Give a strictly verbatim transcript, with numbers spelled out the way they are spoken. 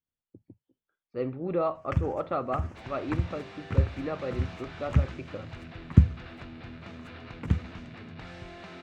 Sein Bruder Otto Otterbach war ebenfalls Fußballspieler bei den Stuttgarter Kickers.